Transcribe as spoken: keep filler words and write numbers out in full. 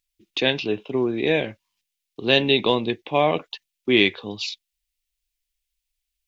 gently through the air, landing on the parked vehicles.